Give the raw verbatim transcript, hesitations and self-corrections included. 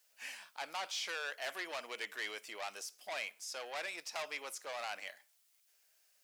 I'm not sure everyone would agree with you on this point, so why don't you tell me what's going on here?